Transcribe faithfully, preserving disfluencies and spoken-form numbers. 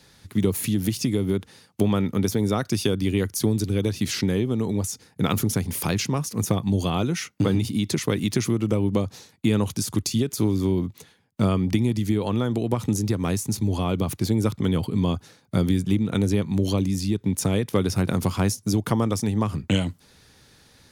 wieder viel wichtiger wird, wo man, und deswegen sagte ich ja, die Reaktionen sind relativ schnell, wenn du irgendwas in Anführungszeichen falsch machst, und zwar moralisch, mhm. weil nicht ethisch, weil ethisch würde darüber eher noch diskutiert, so, so ähm, Dinge, die wir online beobachten, sind ja meistens moralbehaftet. Deswegen sagt man ja auch immer, äh, wir leben in einer sehr moralisierten Zeit, weil das halt einfach heißt, so kann man das nicht machen. Ja.